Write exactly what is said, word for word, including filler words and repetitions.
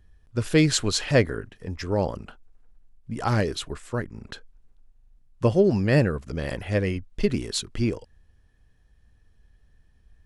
The face was haggard and drawn. The eyes were frightened. The whole manner of the man had a piteous appeal.